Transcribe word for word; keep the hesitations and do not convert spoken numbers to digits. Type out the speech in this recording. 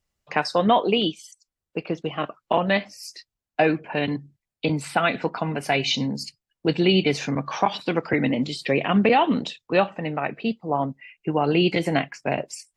podcast. Well, not least because we have honest, open, insightful conversations with leaders from across the recruitment industry and beyond. We often invite people on who are leaders and experts